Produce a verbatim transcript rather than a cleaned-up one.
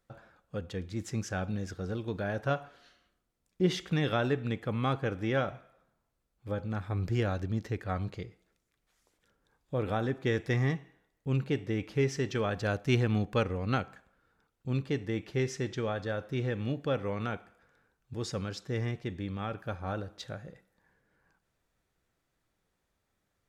اور جگجیت سنگھ صاحب نے اس غزل کو گایا تھا. عشق نے غالب نکما کر دیا ورنہ ہم بھی آدمی تھے کام کے. اور غالب کہتے ہیں ان کے دیکھے سے جو آ جاتی ہے منہ پر رونق، ان کے دیکھے سے جو آ جاتی ہے منہ پر رونق، وہ سمجھتے ہیں کہ بیمار کا حال اچھا ہے.